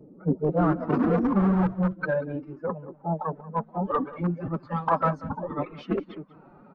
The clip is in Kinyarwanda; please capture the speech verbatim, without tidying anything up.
Perezidansi ndetse no kuganiriza umukobwa avuga ko abarinzi be cyangwa bazi ko bahishe icyo